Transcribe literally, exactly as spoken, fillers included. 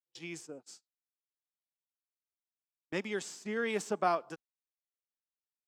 Jesus. Maybe you're serious about